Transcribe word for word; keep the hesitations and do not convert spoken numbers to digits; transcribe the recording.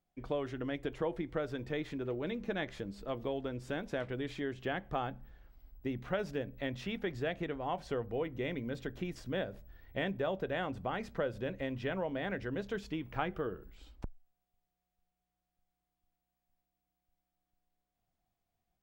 enclosure to make the trophy presentation to the winning connections of Golden Sense after this year's jackpot. The president and chief executive officer of Boyd Gaming, Mister Keith Smith, and Delta Downs vice president and general manager, Mister Steve Kuipers.